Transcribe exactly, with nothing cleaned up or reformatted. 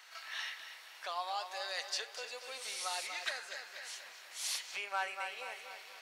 कावा तेरे जो तो जो कोई बीमारी है कैसे बीमारी नहीं है